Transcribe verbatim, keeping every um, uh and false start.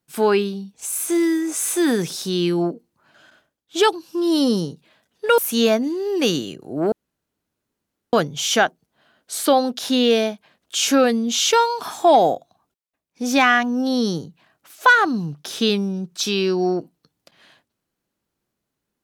为丝丝休，欲兒碌閒聊。本說宋客春相和，廿兒泛輕舟。